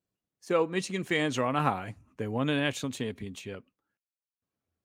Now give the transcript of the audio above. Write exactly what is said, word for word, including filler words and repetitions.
So Michigan fans are on a high. They won a national championship.